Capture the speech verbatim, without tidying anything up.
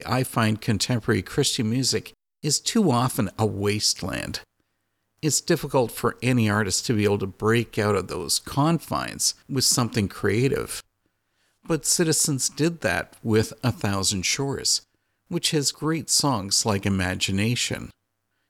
I find contemporary Christian music is too often a wasteland. It's difficult for any artist to be able to break out of those confines with something creative. But Citizens did that with A Thousand Shores, which has great songs like Imagination.